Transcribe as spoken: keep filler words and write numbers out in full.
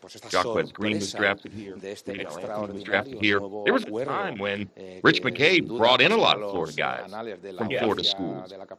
pues esta sorpresa de este extraordinario nuevo acuerdo eh, Rich McKay brought in a lot of Florida guys from Florida schools.